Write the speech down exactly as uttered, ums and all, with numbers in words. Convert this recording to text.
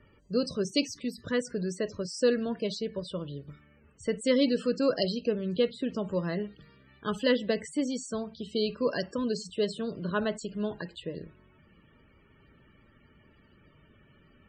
D'autres s'excusent presque de s'être seulement cachés pour survivre. Cette série de photos agit comme une capsule temporelle, un flashback saisissant qui fait écho à tant de situations dramatiquement actuelles.